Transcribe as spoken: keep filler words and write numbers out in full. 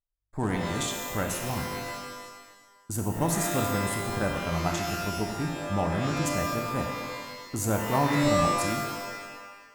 For English, press one. За въпроси, свързани с употребата на нашите продукти, моля, натиснете две. За актуални промоции,